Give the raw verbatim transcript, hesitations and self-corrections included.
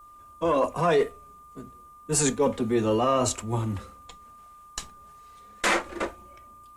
Oh, hi. This has got to be the last one.